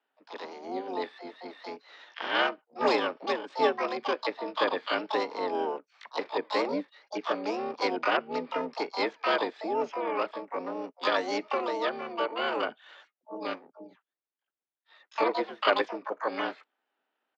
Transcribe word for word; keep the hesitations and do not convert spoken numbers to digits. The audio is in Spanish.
Increíble, sí, sí, sí. Ah, bueno, bueno, sí, es bonito, es interesante el este tenis y también el bádminton, que es parecido, solo lo hacen con un gallito, le llaman, ¿verdad? La una solo que ese parece un poco más